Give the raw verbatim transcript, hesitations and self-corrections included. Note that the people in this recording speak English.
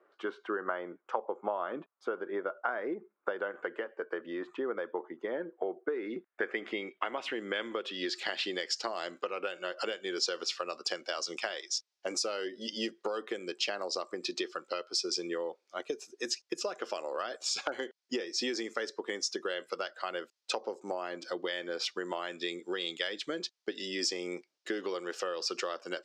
just to remain top of mind so that either A, they don't forget that they've used you and they book again, or B, they're thinking, I must remember to use Cashi next time, but I don't know, I don't need a service for another ten thousand Ks. And so you've broken the channels up into different purposes in your, like it's, it's, it's like a funnel, right? So yeah, so using Facebook and Instagram for that kind of top of mind awareness, reminding, re-engagement, but you're using Google and referrals to drive the net